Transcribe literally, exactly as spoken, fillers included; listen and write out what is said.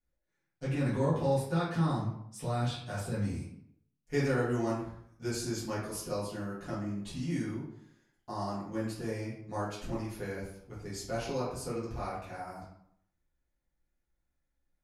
Again, agorapulse dot com slash S M E. Hey there, everyone. This is Michael Stelzner coming to you on Wednesday, March twenty-fifth with a special episode of the podcast